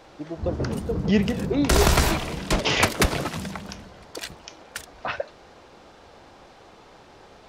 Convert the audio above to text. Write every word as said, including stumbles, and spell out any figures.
Dibuka, dibuka, gir gitu. Iya.